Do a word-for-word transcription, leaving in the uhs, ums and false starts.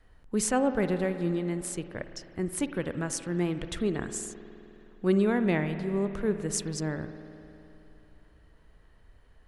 We celebrated our union in secret, and secret it must remain between us. When you are married, you will approve this reserve.